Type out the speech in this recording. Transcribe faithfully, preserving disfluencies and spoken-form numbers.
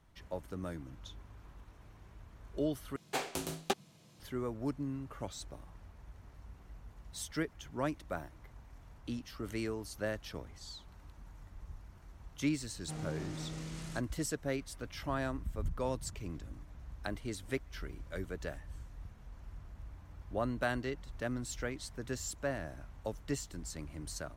of the moment. All three through a wooden crossbar. Stripped right back, each reveals their choice. Jesus' pose anticipates the triumph of God's kingdom and his victory over death. One bandit demonstrates the despair of distancing himself